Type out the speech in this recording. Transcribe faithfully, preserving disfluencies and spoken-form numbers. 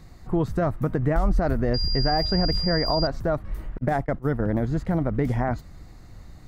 Cool stuff. But the downside of this is I actually had to carry all that stuff back up river, and it was just kind of a big hassle.